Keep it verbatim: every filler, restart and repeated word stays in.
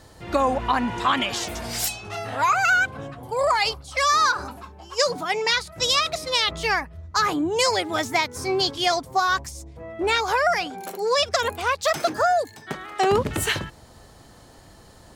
go unpunished. Great job! You've unmasked the Egg Snatcher! I knew it was that sneaky old fox. Now hurry! We've got to patch up the coop! Oops.